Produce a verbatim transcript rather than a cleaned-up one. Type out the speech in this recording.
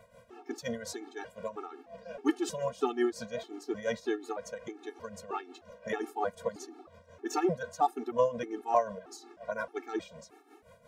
continuous inkjet for Domino. We've just launched our newest addition to the A-Series iTech inkjet printer range, the A five twenty. It's aimed at tough and demanding environments and applications.